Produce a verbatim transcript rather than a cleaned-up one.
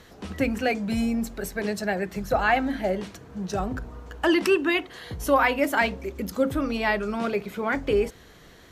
things like beans, spinach and everything. So I am health junk a little bit, so I guess I it's good for me. I don't know, like if you want to taste.